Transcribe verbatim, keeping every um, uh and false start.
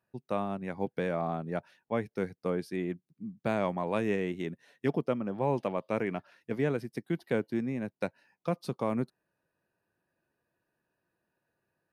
kultaan ja hopeaan ja vaihtoehtoisiin pääomalajeihin. Joku tämmöinen valtava tarina. Ja vielä sitten se kytkeytyy niin, että katsokaa nyt